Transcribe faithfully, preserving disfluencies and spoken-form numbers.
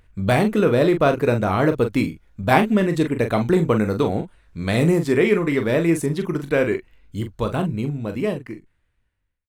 பேங்க்ல வேலை பார்க்கற அந்த ஆள பத்தி பேங்க் மேனேஜர் கிட்ட கம்ப்ளைண்ட் பண்ணுனதும் மேனேஜரே என்னுடைய வேலைய செஞ்சு கொடுத்துட்டாரு. இப்ப தான் நிம்மதியா இருக்கு.